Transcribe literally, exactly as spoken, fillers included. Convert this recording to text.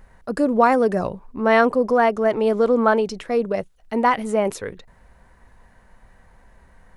A good while ago, my Uncle Glegg lent me a little money to trade with, and that has answered.